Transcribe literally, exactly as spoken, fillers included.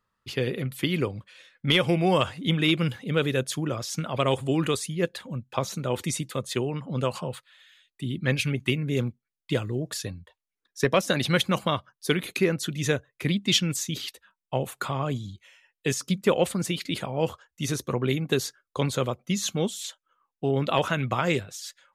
Empfehlung. Mehr Humor im Leben immer wieder zulassen, aber auch wohl dosiert und passend auf die Situation und auch auf die Menschen, mit denen wir im Dialog sind. Sebastian, ich möchte nochmal zurückkehren zu dieser kritischen Sicht auf K I. Es gibt ja offensichtlich auch dieses Problem des Konservatismus und auch ein Bias.